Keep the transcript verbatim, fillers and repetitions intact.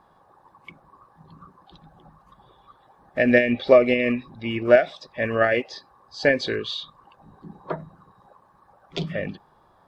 and then plug in the left and right sensors and